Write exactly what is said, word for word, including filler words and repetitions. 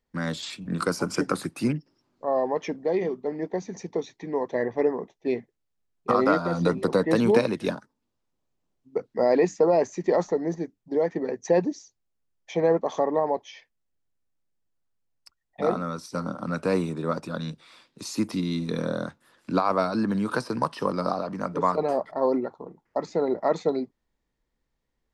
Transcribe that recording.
ماشي، نيوكاسل ماتش ستة وستين. اه الماتش الجاي قدام نيوكاسل ستة وستين نقطة، يعني فرق نقطتين. اه يعني ده ده نيوكاسل لو ده تاني كسبوا وتالت يعني. ب... ما لسه بقى السيتي اصلا نزلت دلوقتي بقت سادس عشان هي متأخر لها ماتش. لا حلو. انا بس انا انا تايه دلوقتي يعني. السيتي آه، لعب اقل من نيوكاسل ماتش ولا لاعبين قد بص بعض؟ انا هقول لك هقول لك ارسنال ارسنال